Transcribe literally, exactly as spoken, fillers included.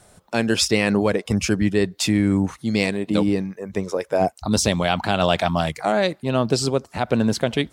understand what it contributed to humanity nope. and, and things like that. I'm the same way. I'm kind of like, I'm like, all right, you know, this is what happened in this country.